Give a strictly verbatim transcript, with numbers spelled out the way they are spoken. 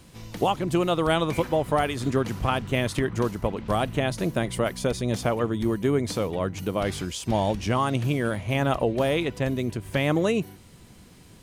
Welcome to another round of the Football Fridays in Georgia podcast here at Georgia Public Broadcasting. Thanks for accessing us however you are doing so, large device or small. John here, Hannah away, attending to family.